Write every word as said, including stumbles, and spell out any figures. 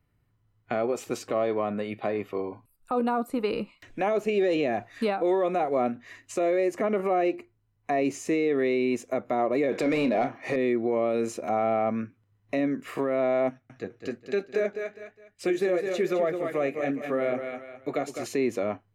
Uh, what's the Sky one that you pay for? Oh, Now T V. Now T V, yeah. Yeah. Or on that one. So it's kind of like a series about, you know, Domina, who was um, Emperor... Da, da, da, da, da. So she was the wife of, like, Emperor Augustus Caesar.